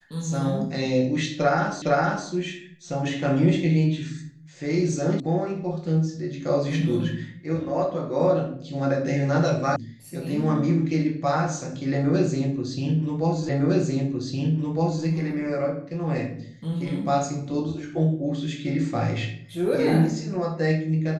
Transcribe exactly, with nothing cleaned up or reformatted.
São Uhum. é, os traços, traços, são os caminhos que a gente fez antes, quão é importante se dedicar aos estudos. Uhum. Eu noto agora que uma determinada vaga, eu tenho um Sim. amigo que ele passa, que ele é meu exemplo, sim, não posso dizer meu exemplo, sim, não posso dizer que ele é meu herói porque não é, que ele Uhum. passa em todos os concursos que ele faz. E ele me Jura? ensinou a técnica